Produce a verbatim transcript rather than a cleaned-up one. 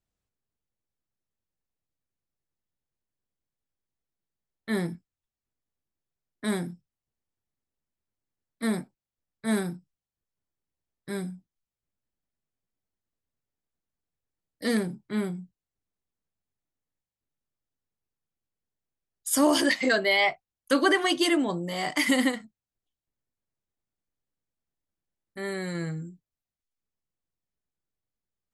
うん、うん、うん、うん、うん、うん、うん。そうだよね。どこでも行けるもんね。うん。